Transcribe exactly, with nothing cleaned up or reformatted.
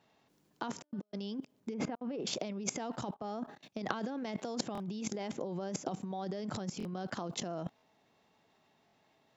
After burning, they salvage and resell copper and other metals from these leftovers of modern consumer culture.